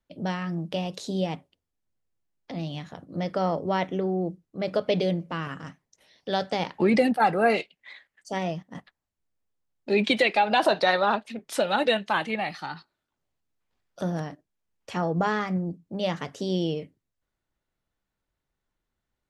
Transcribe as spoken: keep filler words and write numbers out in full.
บ้างแก้เครียดอะไรอย่างเงี้ยค่ะไม่ก็วาดรูปไม่ก็ไปเดินป่าแล้วแต่อุ้ยเดินป่าด้วยใช่ค่ะอุ้ยกิจกรรมน่าสนใจมากส่วนมากเดินป่าที่ไหนคะเออแถวบ้านเนี่ยค่ะที่